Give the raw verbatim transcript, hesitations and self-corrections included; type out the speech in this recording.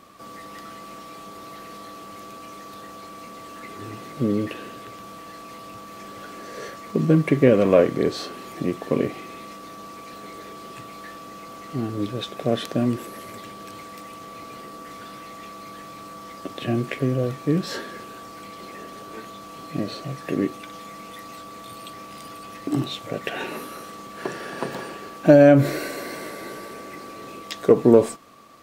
and put them together like this equally and just touch them gently like this. This have to be that's better. Um, couple of